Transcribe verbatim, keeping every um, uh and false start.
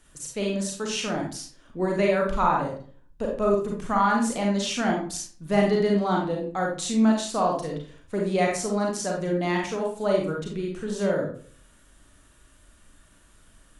is famous for shrimps, where they are potted, but both the prawns and the shrimps vended in London are too much salted for the excellence of their natural flavor to be preserved.